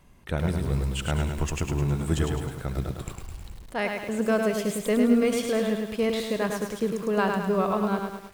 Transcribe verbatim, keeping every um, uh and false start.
grami z wyłączkami poszczególnych wydziałowych kandydatur. Tak, zgodzę się z tym. Myślę, że pierwszy raz od kilku lat była ona